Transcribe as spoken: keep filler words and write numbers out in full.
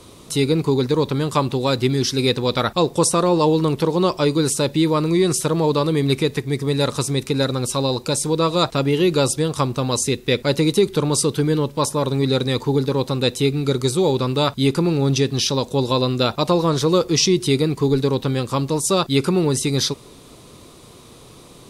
тегін көгілдір отынмен қамтуға демеушілік етіп отыр. Ал Қосарал ауылының тұрғыны Айгүл Сапиеваның үйін Сырым ауданы мемлекеттік мекемелер қызметкерлерінің салалық кәсіподағы табиғи газбен қамтамасыз етпек. Айта кетейік, тұрмысы төмен отбасылардың үйлеріне көгілдір отынды тегін кіргізу ауданда екі мың он жетінші жылы қолға алынды. Аталған жылы үш үй тегін көгілдір отынмен қамтылса, екі мың он сегізінші жылы